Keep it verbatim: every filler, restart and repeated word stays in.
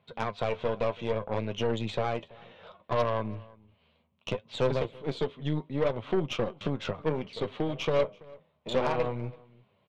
outside of Philadelphia on the Jersey side. Um, so it's, like, a, it's a you you have a food truck. Food truck. Food, it's a food truck. So um,